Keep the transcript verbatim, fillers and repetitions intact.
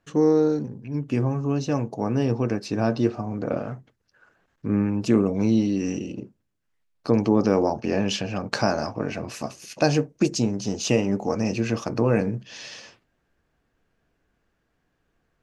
说你比方说像国内或者其他地方的，嗯，就容易更多的往别人身上看啊，或者什么发，但是不仅仅限于国内，就是很多人